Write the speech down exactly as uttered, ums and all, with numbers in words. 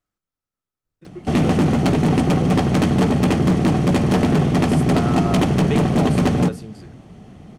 Está bem próximo, por assim dizer.